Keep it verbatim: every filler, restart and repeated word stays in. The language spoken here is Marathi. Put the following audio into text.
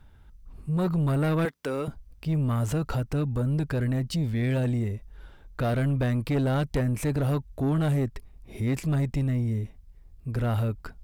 मग मला वाटतं की माझं खातं बंद करण्याची वेळ आलीये, कारण बँकेला त्यांचे ग्राहक कोण आहेत हेच माहिती नाहीये. ग्राहक